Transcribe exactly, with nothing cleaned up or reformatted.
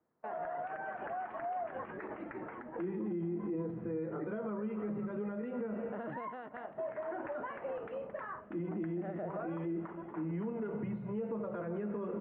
Y, y este, Andrea Marie, que es hija de una gringa. Y, y, y, y un bisnieto, tataranieto